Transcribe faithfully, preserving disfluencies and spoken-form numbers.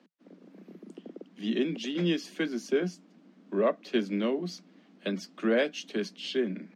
The ingenious physicist rubbed his nose and scratched his chin.